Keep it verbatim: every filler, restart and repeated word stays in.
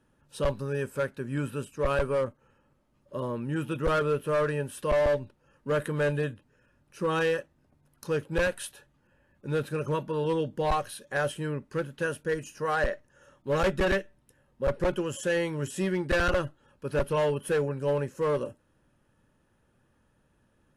something to the effect of use this driver, um, use the driver that's already installed, recommended, try it, click next, and then it's going to come up with a little box asking you to print a test page, try it. When I did it, my printer was saying receiving data, but that's all it would say, it wouldn't go any further.